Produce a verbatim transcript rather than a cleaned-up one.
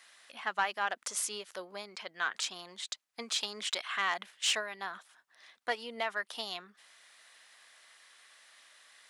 Have I got up to see if the wind had not changed, and changed it had, sure enough, but you never came.